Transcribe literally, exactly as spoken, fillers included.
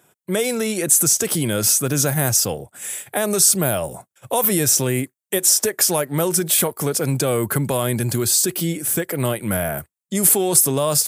Mainly, it's the stickiness that is a hassle. And the smell. Obviously, it sticks like melted chocolate and dough combined into a sticky, thick nightmare. You force the last